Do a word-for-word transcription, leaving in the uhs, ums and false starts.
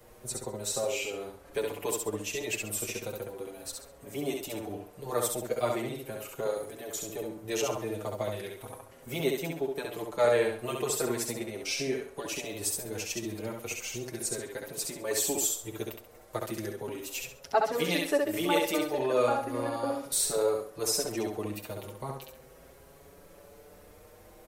Ți-a mesaj pentru toți politicienii și pentru societatea moldovenească. Vine timpul, nu răspund că a venit, pentru că vedem că suntem deja în plină campanie electorală. Vine timpul pentru care noi toți trebuie să ne gândim, și politicienii de stânga și cei de dreapta și președintele țării, care trebuie să fie mai sus decât partidele politice. Vine, vine timpul uh, să lăsăm geopolitica într-o parte